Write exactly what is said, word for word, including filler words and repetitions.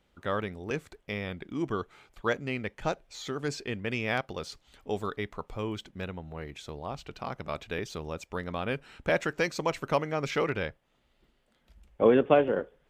regarding Lyft and Uber threatening to cut service in Minneapolis over a proposed minimum wage. So lots to talk about today, so let's bring him on in. Patrick, thanks so much for coming on the show today. Always a pleasure.